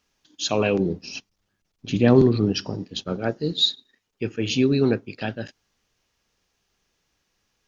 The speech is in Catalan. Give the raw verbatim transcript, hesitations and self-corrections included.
Saleu-los, gireu-los unes quantes vegades i afegiu-hi una picada fina de sal.